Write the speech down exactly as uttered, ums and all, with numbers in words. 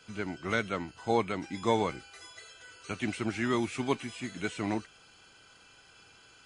Idem, gledam, hodam i govorim. Zatim sam živeo u Subotici, gde sam naučio